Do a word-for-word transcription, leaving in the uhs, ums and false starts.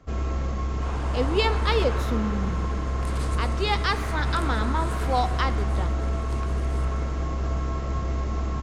Ewiem ayɛ tumm. Adeɛ asa ama amanfoɔ adeda.